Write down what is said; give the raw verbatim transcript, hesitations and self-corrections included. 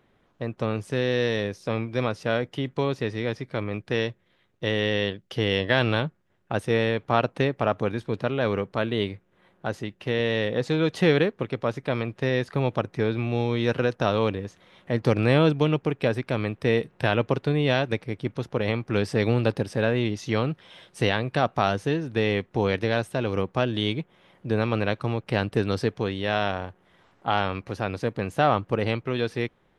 Entonces son demasiados equipos y así básicamente eh, el que gana hace parte para poder disputar la Europa League. Así que eso es lo chévere porque básicamente es como partidos muy retadores. El torneo es bueno porque básicamente te da la oportunidad de que equipos, por ejemplo, de segunda, tercera división sean capaces de poder llegar hasta la Europa League de una manera como que antes no se podía, ah, pues ah, no se pensaban. Por ejemplo, yo sé